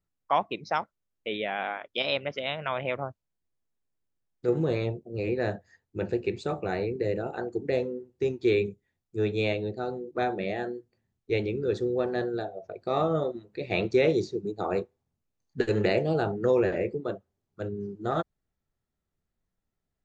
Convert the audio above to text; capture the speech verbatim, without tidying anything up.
có kiểm soát thì uh, trẻ em nó sẽ noi theo thôi. Đúng rồi em, anh nghĩ là mình phải kiểm soát lại vấn đề đó. Anh cũng đang tuyên truyền người nhà, người thân, ba mẹ anh và những người xung quanh anh là phải có một cái hạn chế về sử dụng điện thoại, đừng để nó làm nô lệ của mình mình nó